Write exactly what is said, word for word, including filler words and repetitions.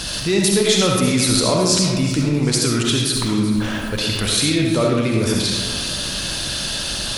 The inspection of these was obviously deepening Mister Richard's gloom, but he proceeded doggedly with it.